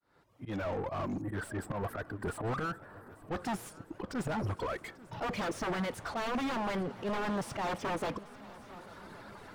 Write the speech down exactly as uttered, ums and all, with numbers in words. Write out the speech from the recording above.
you know, um, your seasonal affective disorder. What does what does that look like? Okay, so when it's cloudy and when, you know, when the sky feels like